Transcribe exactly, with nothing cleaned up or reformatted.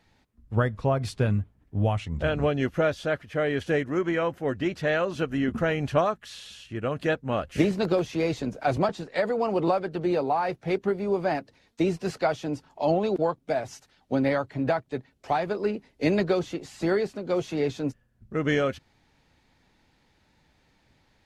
Greg Clugston, Washington. And when you press Secretary of State Rubio for details of the Ukraine talks, you don't get much. These negotiations, as much as everyone would love it to be a live pay-per-view event, these discussions only work best when they are conducted privately in negoti- serious negotiations. Rubio.